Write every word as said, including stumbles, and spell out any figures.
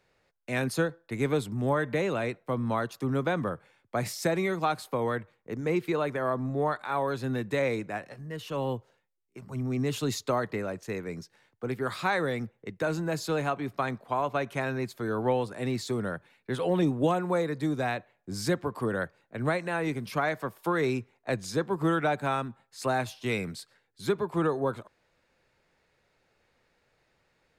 Answer, to give us more daylight from March through November. By setting your clocks forward, it may feel like there are more hours in the day, that initial, when we initially start daylight savings. But if you're hiring, it doesn't necessarily help you find qualified candidates for your roles any sooner. There's only one way to do that, ZipRecruiter. And right now you can try it for free at ZipRecruiter.com slash James. ZipRecruiter works